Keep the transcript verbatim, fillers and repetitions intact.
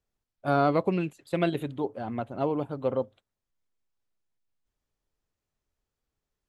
أه باكل من السمسمة اللي في الدق عامة، أول واحد جربت.